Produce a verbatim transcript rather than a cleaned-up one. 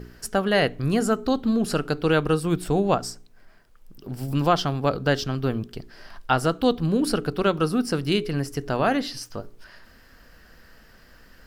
вставляет не за тот мусор, который образуется у вас в вашем дачном домике, а за тот мусор, который образуется в деятельности товарищества,